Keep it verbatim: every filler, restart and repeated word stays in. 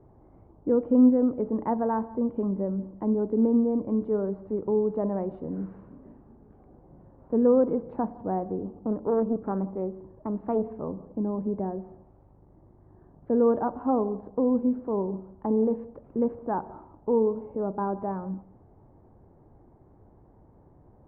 Your kingdom is an everlasting kingdom, and your dominion endures through all generations. The Lord is trustworthy in all he promises, and faithful in all he does. The Lord upholds all who fall, and lift, lifts up all who are bowed down.